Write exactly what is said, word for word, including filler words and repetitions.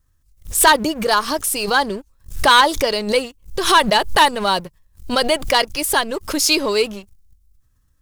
ਸਾਡੀ ਗ੍ਰਾਹਕ ਸੇਵਾ ਨੂੰ ਕਾਲ ਕਰਨ ਲਈ ਤੁਹਾਡਾ ਧੰਨਵਾਦ। ਮਦਦ ਕਰਕੇ ਸਾਨੂੰ ਖੁਸ਼ੀ ਹੋਵੇਗੀ।